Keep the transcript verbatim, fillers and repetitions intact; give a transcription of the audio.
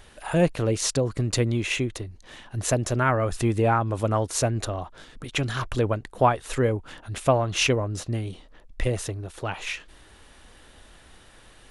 Hercules still continued shooting, and sent an arrow through the arm of an old centaur, which unhappily went quite through and fell on Chiron's knee, piercing the flesh.